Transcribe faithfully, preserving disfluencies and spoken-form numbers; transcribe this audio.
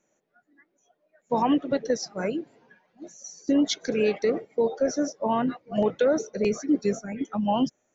Formed with his wife, Cinch Creative focuses on motors racing designs amongst